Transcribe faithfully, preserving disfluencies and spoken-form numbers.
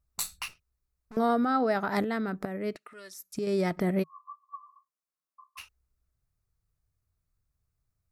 Ng'o ma oweko alama pa Red Cross tye yat ariya?